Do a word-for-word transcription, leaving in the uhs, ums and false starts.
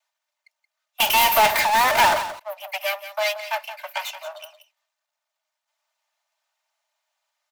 He gave that career up when he began playing hockey professionally.